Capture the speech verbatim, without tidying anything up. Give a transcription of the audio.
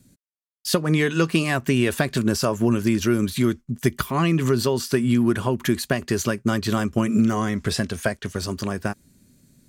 So when you're looking at the effectiveness of one of these rooms, you're the kind of results that you would hope to expect is like ninety-nine point nine percent effective or something like that.